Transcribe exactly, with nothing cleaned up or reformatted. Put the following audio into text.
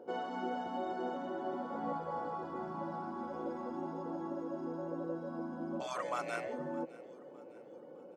Ormanın